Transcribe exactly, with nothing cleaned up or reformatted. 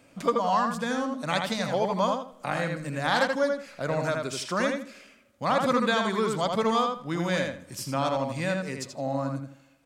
put my arms down and I can't hold them up, I am inadequate, I don't have the strength. When I put them down, we lose. When I put them up, we win. It's not on him, it's on